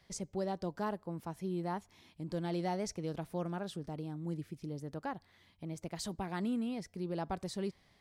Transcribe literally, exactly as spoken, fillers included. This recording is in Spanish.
se pueda tocar con facilidad en tonalidades que de otra forma resultarían muy difíciles de tocar. En este caso Paganini escribe la parte solista